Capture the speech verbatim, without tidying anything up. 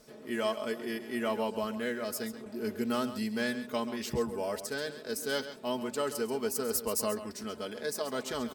իրավաբաններ, ասենք գնան դիմեն կամ ինչ-որ վարձեն, այստեղ անվճար ձևով էսը սպասարկություն է տալի։ Այս առաջի